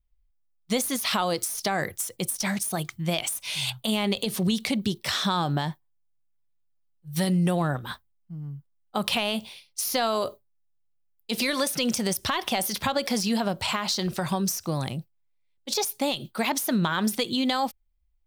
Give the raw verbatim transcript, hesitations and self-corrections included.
this is how it starts. It starts like this. And if we could become the norm, mm. okay? So if you're listening to this podcast, it's probably because you have a passion for homeschooling. But just think, grab some moms that you know,